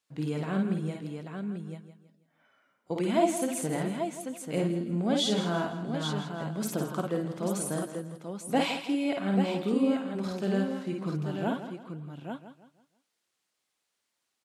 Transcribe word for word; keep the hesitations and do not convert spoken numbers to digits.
العامية العامية. وبهاي السلسلة الموجهة موجهة المستوى قبل المتوسط بحكي عن موضوع مختلف في كل مرة